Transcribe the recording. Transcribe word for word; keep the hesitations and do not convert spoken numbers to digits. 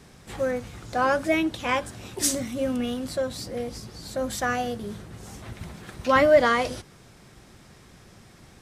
for dogs and cats in the Humane Society. Why would I?